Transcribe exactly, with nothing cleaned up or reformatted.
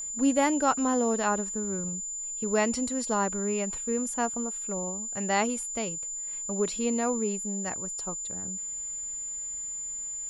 We then got my lord out of the room. He went into his library and threw himself on the floor, and there he stayed, and would hear no reason that was talked to him.